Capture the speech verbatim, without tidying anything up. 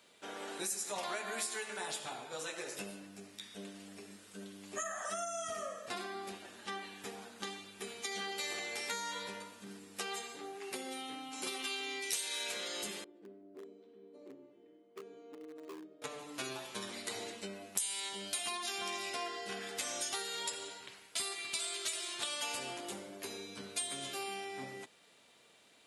This is called Red Rooster in the Mash Pile. It goes like this.